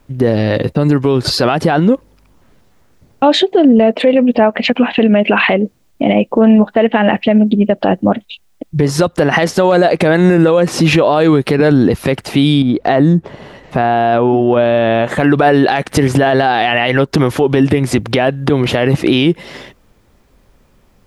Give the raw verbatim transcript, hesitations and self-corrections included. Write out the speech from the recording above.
ده ثاندر بولت سمعتي عنه؟ اه، شفت التريلر بتاعه، كان شكله فيلم هيطلع حلو. يعني هيكون مختلف عن الافلام الجديده بتاعت مارفل. بالظبط، انا حاسس ان هو لا كمان اللي هو السي جي اي وكده الافكت فيه قل. ف وخلوا بقى الاكترز لا لا يعني هينط من فوق بيلدينجز بجد ومش عارف ايه.